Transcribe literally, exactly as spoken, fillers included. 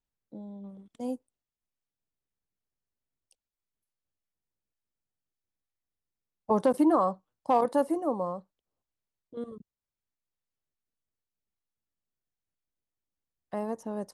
Hmm, ne? Portofino. Portofino mu? Hmm, evet evet.